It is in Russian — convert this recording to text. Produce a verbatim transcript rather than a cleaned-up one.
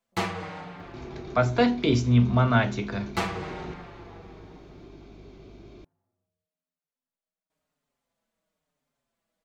Поставь песни Монатика.